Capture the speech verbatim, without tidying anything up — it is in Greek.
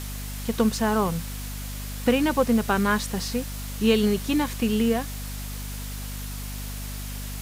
και των ψαρών. Πριν από την Επανάσταση, η ελληνική ναυτιλία